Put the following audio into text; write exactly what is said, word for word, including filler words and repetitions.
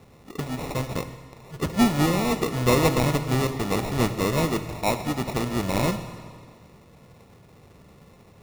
If you realize that no amount of new information or data would cause you to change your mind,